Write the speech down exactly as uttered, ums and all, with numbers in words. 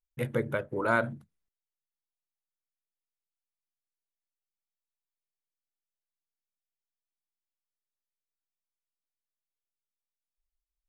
espectacular.